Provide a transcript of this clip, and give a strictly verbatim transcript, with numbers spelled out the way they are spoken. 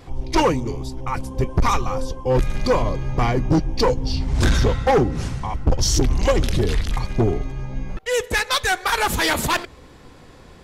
Join us at the Palace of God Bible Church with your own Apostle Michael Akpo. If they're not a matter for your family,